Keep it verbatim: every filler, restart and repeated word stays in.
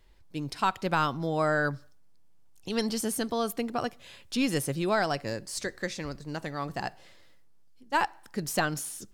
being talked about more. Even just as simple as think about like Jesus. If you are like a strict Christian, with nothing wrong with that, that could sound